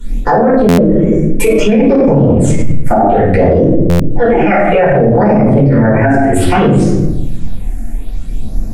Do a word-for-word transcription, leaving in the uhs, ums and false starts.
I want you to clear the things from your belly and have careful glance into her husband's face.